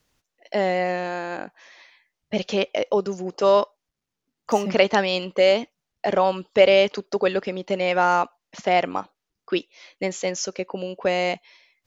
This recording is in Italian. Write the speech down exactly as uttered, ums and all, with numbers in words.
eh, perché eh, ho dovuto concretamente rompere tutto quello che mi teneva ferma qui, nel senso che comunque